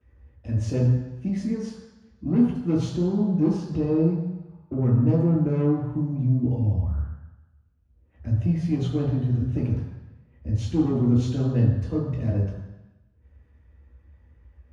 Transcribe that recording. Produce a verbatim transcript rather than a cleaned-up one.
and said, Theseus, lift the stone this day, or never know who you are. And Theseus went into the thicket, and stood over the stone and tugged at it.